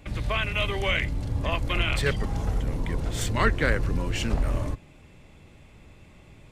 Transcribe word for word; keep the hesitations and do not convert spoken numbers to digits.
To find another way. Off and out. Typical. Don't give a smart guy a promotion. No.